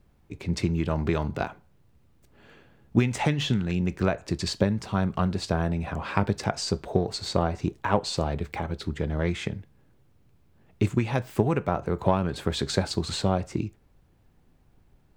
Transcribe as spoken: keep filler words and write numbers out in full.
It continued on beyond that. We intentionally neglected to spend time understanding how habitats support society outside of capital generation. If we had thought about the requirements for a successful society,